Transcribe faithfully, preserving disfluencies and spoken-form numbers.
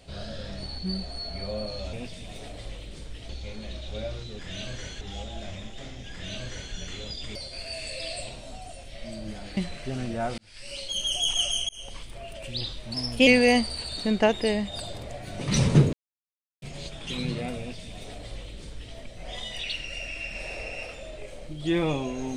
Yo en el pueblo la gente tiene llave. Vive, sentate. Tiene llave. Yo